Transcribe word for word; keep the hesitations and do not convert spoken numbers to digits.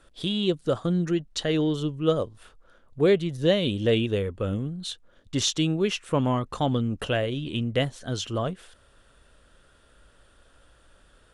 he of the hundred tales of love, where did they lay their bones, distinguished from our common clay in death as life?